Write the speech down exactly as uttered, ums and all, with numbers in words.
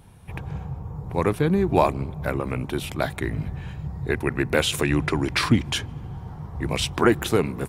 For if any one element is lacking, it would be best for you to retreat. You must break them